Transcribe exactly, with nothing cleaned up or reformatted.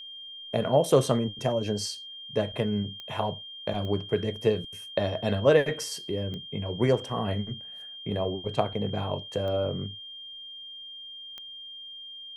and also some intelligence that can help uh, with predictive uh, analytics, um, you know, real time. You know, we're talking about um,